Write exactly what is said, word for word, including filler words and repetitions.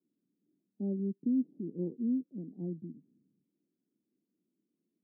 L U T C O E and I B.